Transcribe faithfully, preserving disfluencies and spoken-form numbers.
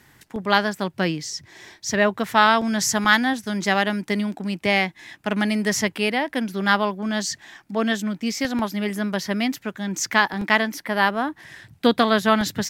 poblades del país. Sabeu que fa unes setmanes doncs, ja vàrem tenir un comitè permanent de sequera que ens donava algunes bones notícies amb els nivells d'embassaments, però que ens, encara ens quedava tota la zona específica